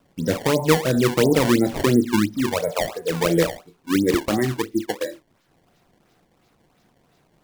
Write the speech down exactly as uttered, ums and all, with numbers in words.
Jacob ebbe paura di un'azione punitiva da parte degli alleati, numericamente più potenti.